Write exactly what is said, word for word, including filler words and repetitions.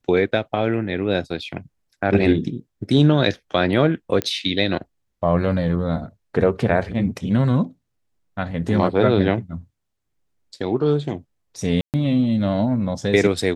Poeta Pablo Neruda, socio. Uy, ¿Argentino, español o chileno? Pablo Neruda. Creo que era argentino, ¿no? Argentino, me No sé, acuerdo socio. argentino. Seguro, socio. Sí, no, no sé si. Pero